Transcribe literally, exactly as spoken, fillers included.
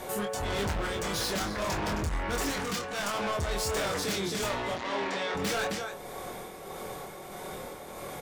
freaking Brandy Shaka. Now take a look at how my lifestyle changed up. I'm on now. Got